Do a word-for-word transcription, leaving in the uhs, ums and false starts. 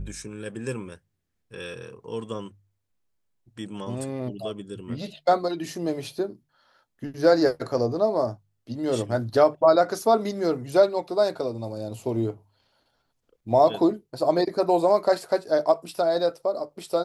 düşünülebilir mi? Ee, oradan bir mantık Hmm, kurulabilir mi? hiç ben böyle düşünmemiştim. Güzel yakaladın ama bilmiyorum. Şimdi, Hani cevapla alakası var mı bilmiyorum. Güzel bir noktadan yakaladın ama yani soruyu. evet, Makul. Mesela Amerika'da o zaman kaç kaç e, altmış tane eyalet var. altmış tane